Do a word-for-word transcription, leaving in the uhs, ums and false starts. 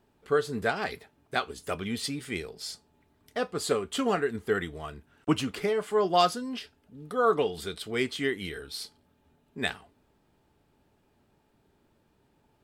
person died. That was W C Fields. Episode two hundred thirty-one. Would you care for a lozenge? Gurgles its way to your ears. Now.